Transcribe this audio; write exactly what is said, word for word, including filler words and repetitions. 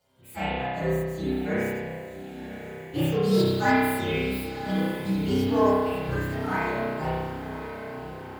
Cybertest you first. This will be a fun series in visual and first audio.